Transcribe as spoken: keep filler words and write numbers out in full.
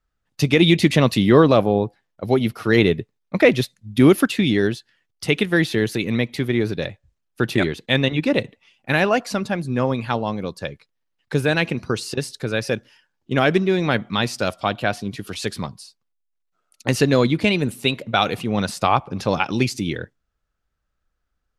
to get a YouTube channel to your level of what you've created, okay, just do it for two years, take it very seriously, and make two videos a day for two yep. years. And then you get it. And I like sometimes knowing how long it'll take, because then I can persist. Because I said, you know, I've been doing my, my stuff, podcasting YouTube, for six months. I said, no, you can't even think about if you want to stop until at least a year.